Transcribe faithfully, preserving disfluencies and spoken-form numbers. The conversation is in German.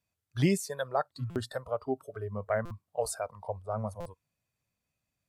Bläschen im Lack, die durch Temperaturprobleme beim Aushärten kommen, sagen wir es mal so.